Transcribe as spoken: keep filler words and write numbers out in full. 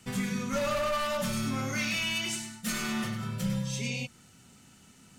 to Rosemary's. She